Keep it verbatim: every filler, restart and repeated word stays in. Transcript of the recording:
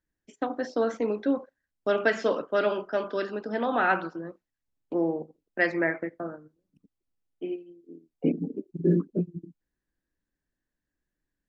E são pessoas, assim, muito foram pesso foram cantores muito renomados, né, o Freddie Mercury falando. E